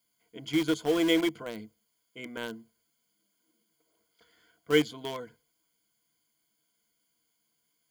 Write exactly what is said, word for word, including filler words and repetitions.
In Jesus' holy name we pray. Amen. Praise the Lord.